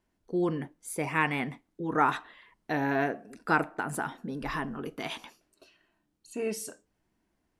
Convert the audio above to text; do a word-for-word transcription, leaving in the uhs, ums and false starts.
kuin se hänen urakarttansa, minkä hän oli tehnyt. Siis